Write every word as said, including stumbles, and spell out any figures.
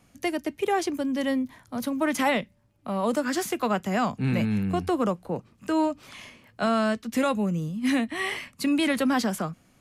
그때그때 필요하신 분들은 어, 정보를 잘 어, 얻어 가셨을 것 같아요. 음. 네, 그것도 그렇고 또, 어, 또 들어보니 준비를 좀 하셔서